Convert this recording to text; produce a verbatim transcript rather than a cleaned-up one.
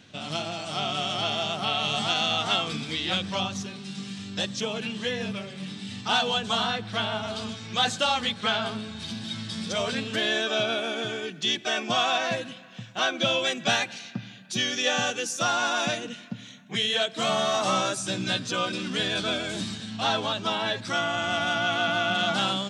Uh, we are crossing that Jordan River. I want my crown, my starry crown. Jordan River, deep and wide. I'm going back to the other side. We are crossing that Jordan River. I want my crown.